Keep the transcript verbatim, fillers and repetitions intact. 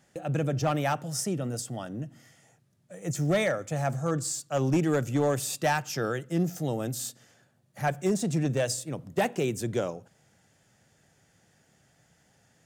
A bit of a Johnny Appleseed on this one. It's rare to have heard a leader of your stature and influence have instituted this, you know, decades ago.